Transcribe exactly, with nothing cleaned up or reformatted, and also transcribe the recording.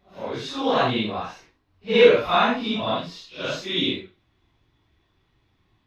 For school I need was. Here are five key points just for you.